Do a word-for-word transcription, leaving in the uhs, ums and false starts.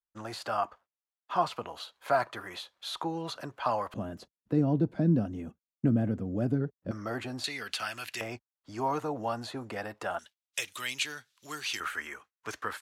stop. Hospitals, factories, schools, and power plants, they all depend on you. No matter the weather, emergency, or time of day, you're the ones who get it done. At Grainger, we're here for you with professional